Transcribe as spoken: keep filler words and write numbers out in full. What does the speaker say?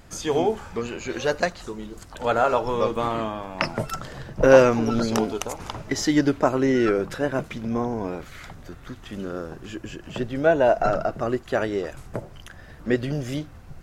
Sirop. Bon, j'attaque. Voilà, alors euh, ben. Euh, essayez de parler euh, très rapidement euh, de toute une. Euh, J'ai du mal à, à, à parler de carrière, mais d'une vie